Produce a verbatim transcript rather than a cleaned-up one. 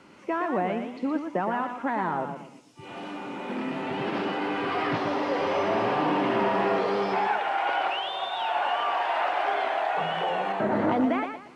Skyway to a sellout crowd. And that